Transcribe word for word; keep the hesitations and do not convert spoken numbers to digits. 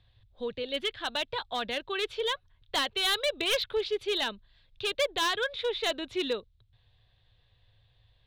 হোটেলে যে খাবারটা অর্ডার করেছিলাম তাতে আমি বেশ খুশি ছিলাম। খেতে দারুণ সুস্বাদু ছিল।